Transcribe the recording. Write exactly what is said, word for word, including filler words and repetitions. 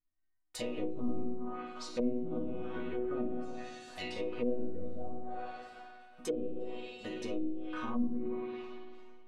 Take it home, spend money on your friends, and take care of yourself. Day, the day, calmly.